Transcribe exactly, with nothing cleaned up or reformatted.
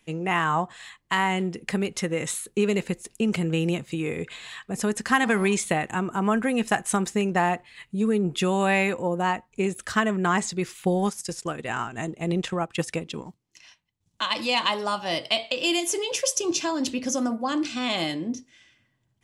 now and commit to this, even if it's inconvenient for you. So it's a kind of a reset. I'm, I'm wondering if that's something that you enjoy or that is kind of nice to be forced to slow down and, and interrupt your schedule. Uh, yeah, I love it. It, it. It's an interesting challenge because on the one hand,